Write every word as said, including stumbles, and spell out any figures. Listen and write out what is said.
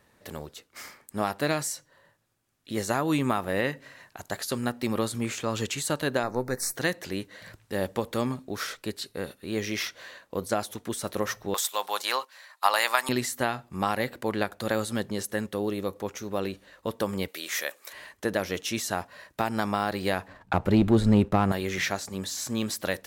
tnúť. No a teraz je zaujímavé, a tak som nad tým rozmýšľal, že či sa teda vôbec stretli potom, už keď Ježiš od zástupu sa trošku oslobodil, ale evanjelista Marek, podľa ktorého sme dnes tento úryvok počúvali, o tom nepíše. Teda, že či sa Panna Mária a príbuzný Pána Ježiša s ním, s ním stretli.